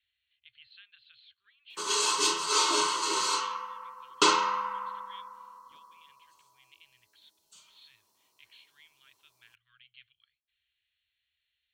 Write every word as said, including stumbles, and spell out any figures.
If you send us a screenshot of Instagram, you'll be entered to win in an exclusive Extreme Life of Matt Hardy giveaway.